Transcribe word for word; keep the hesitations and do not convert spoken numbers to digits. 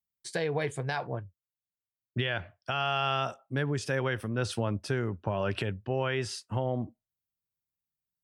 stay away from that one. Yeah. Uh, maybe we stay away from this one too, Parlay Kid. Boys, home.